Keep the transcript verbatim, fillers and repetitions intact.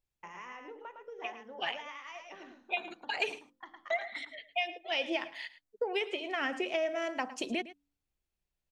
À, nước mắt cứ Em giàn cũng giụa vậy, ra ấy. em cũng vậy, em cũng vậy chị ạ. Không biết chị nào chứ em á, đọc chị biết